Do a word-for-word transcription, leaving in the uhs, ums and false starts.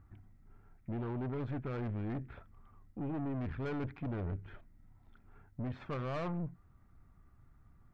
מן האוניברסיטה העברית וממכללת כנרת. מספריו